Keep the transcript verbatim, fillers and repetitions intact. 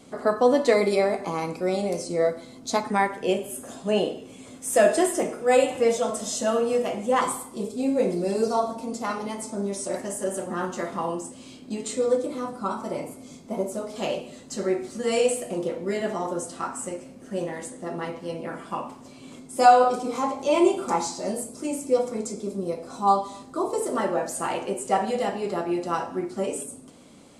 Purple the dirtier, and green is your check mark, it's clean. So just a great visual to show you that yes, if you remove all the contaminants from your surfaces around your homes, you truly can have confidence that it's okay to replace and get rid of all those toxic cleaners that might be in your home. So if you have any questions, please feel free to give me a call. Go visit my website. It's w w w dot replace